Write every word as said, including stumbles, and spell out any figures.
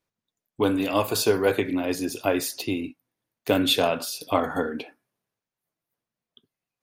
When the officer recognizes Ice-T, gunshots are heard.